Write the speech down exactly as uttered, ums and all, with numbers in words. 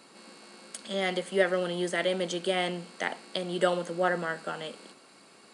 And if you ever want to use that image again that and you don't want the watermark on it,